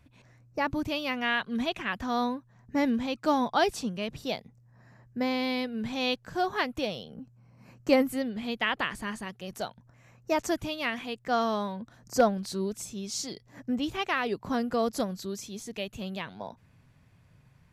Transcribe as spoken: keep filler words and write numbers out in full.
也不天样啊，唔係卡通，咪唔係講愛情嘅片，咪唔係科幻電影，簡直唔係打打殺殺嘅種。也出天樣係講種族歧視，唔知大家有看過種族歧視嘅天樣冇？